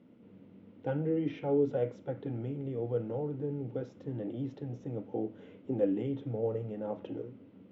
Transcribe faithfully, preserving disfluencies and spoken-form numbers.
Thundery showers are expected mainly over northern, western and eastern Singapore in the late morning and afternoon.